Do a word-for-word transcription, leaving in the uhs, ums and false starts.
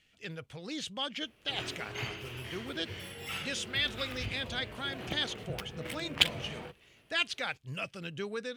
In the police budget, that's got nothing to do with it. Dismantling the anti-crime task force, the plainclothes unit, that's got nothing to do with it